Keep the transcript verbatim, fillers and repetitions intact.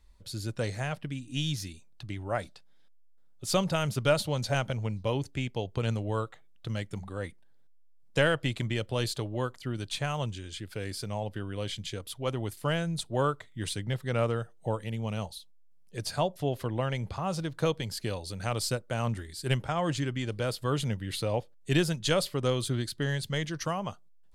is that they have to be easy to be right. But sometimes the best ones happen when both people put in the work to make them great. Therapy can be a place to work through the challenges you face in all of your relationships, whether with friends, work, your significant other, or anyone else. It's helpful for learning positive coping skills and how to set boundaries. It empowers you to be the best version of yourself. It isn't just for those who've experienced major trauma.